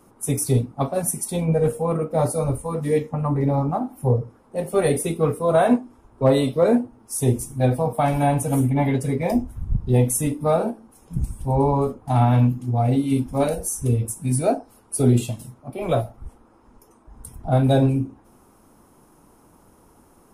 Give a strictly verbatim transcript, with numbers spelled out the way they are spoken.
sixteen. Up and sixteen in the four so on the four divide panna four. Therefore x equal four and y equal six. Therefore final answer x equal four and y equal six. This is a solution. Okay, and then